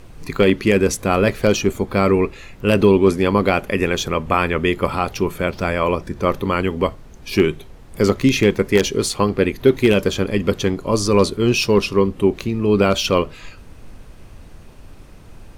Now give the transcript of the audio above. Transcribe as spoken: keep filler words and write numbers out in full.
politikai piedesztál legfelső fokáról ledolgoznia magát egyenesen a Bánya-Béka hátsó fertája alatti tartományokba. Sőt, ez a kísérteties összhang pedig tökéletesen egybecseng azzal az önsorsrontó kínlódással,